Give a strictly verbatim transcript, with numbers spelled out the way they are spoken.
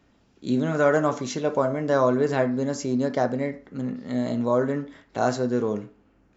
Even without an official appointment, there always had been a senior cabinet min- uh, involved in tasks with the role.